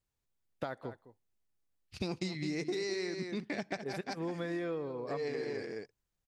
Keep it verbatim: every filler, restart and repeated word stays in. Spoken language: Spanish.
Taco. Muy bien. Ese estuvo medio amplio. Eh,